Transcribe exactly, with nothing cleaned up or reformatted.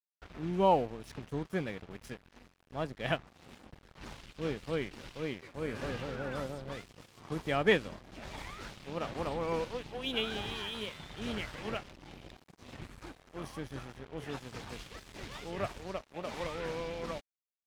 うわお、しかも通ってんだけど、こいつ。マジかよ。ほいほい、ほい、ほい、ほい、ほい、ほい、ほい、ほい、ほい。こいつやべえぞ。ほら、ほら、ほら、お、お、いいね、いいね、いいね、いいね、ほら。おしよしよしよし、おしよしよしよし。ほら、ほら、ほら、ほら、ほら、ほら。